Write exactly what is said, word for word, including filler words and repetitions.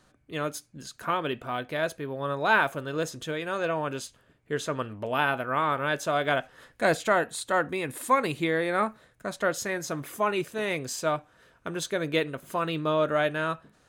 you know, it's this comedy podcast. People want to laugh when they listen to it. You know, they don't want to just hear someone blather on, right? So I gotta gotta start start being funny here. You know, gotta start saying some funny things. So I'm just gonna get into funny mode right now.